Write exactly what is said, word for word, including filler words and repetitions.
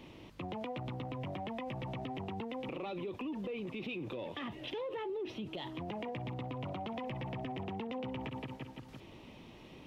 Radio Club veinticinco. A toda música.